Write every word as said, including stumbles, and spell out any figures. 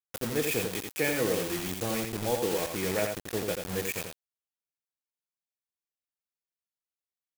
definition is generally designed to model a theoretical definition.